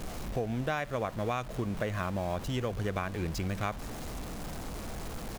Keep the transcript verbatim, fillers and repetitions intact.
ผมได้ประวัติมาว่าคุณไปหาหมอที่โรงพยาบาลอื่นจริงไหมครับ